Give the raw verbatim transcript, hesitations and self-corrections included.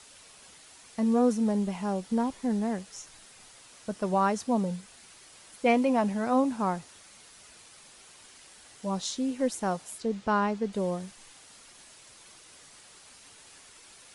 And Rosamond beheld not her nurse, but the wise woman, standing on her own hearth, while she herself stood by the door.